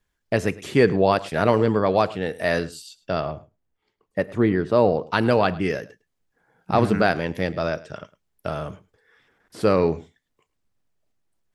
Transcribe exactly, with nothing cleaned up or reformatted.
as a kid watching. I don't remember watching it as uh, at three years old. I know I did. I was mm-hmm. a Batman fan by that time. Um, so